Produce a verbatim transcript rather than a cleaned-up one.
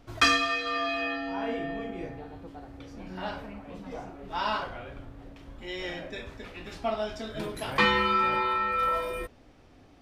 Ahí, muy bien. Va. Que te, te, te espardalcho el, el